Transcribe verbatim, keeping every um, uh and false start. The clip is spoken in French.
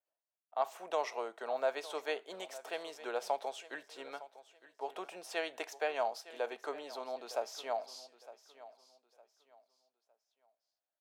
Un fou dangereux que l'on avait sauvé in extremis de la sentence ultime pour toute une série d'expériences qu'il avait commises au nom de sa science.